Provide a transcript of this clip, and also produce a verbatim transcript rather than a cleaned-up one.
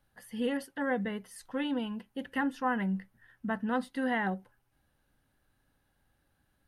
As he hears a rabbit screaming, it comes running, but not to help.